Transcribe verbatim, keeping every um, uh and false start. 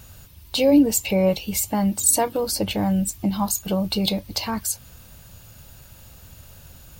During this period he spent several sojourns in hospital due to attacks.